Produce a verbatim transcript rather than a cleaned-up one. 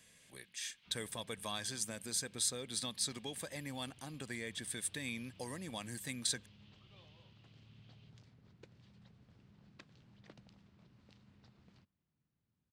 Which Tofop advises that this episode is not suitable for anyone under the age of fifteen or anyone who thinks a